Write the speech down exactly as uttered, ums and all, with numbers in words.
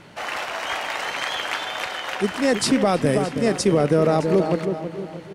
इतनी अच्छी बात है, इतनी अच्छी बात है। और आप लोग मतलब